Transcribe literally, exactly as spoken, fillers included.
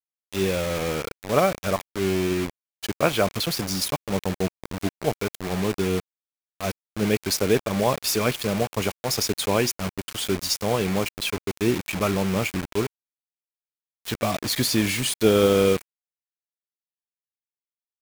Et euh, voilà, alors que, je sais pas, j'ai l'impression que c'est des histoires qu'on entend beaucoup, beaucoup en fait, où en mode, euh, ah, le mec le savait, pas moi. Et c'est vrai que finalement, quand j'y repense à cette soirée, ils étaient un peu tous euh, distants, et moi, je suis sur le côté, et puis bah, le lendemain, je vais le call. Je sais pas, est-ce que c'est juste... Euh,